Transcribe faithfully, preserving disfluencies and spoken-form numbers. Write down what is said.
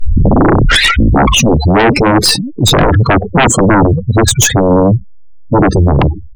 Als je het gemerkt heeft, is eigenlijk ook onvoldoende rechtsbescherming voor dit te doen.